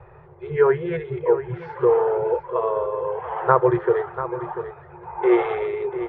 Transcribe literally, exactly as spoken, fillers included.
Io ieri ho visto uh, Napoli-Fiorentina e, e